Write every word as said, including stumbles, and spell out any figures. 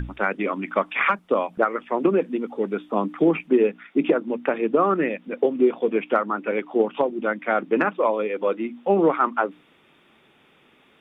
متحده آمریکا که حتی در رفراندوم اقلیم کردستان پشت به یکی از متحدان عمده خودش در منطقه کردها بودن کرد به نفع آقای عبادی، اون رو هم از